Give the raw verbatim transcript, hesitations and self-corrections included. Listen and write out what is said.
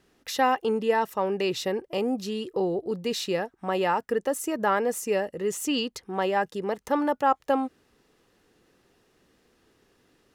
रक्षा India foundation NGO. उद्दिश्य मया कृतस्य दानस्य रिसीट् मया किमर्थं न प्राप्तम्?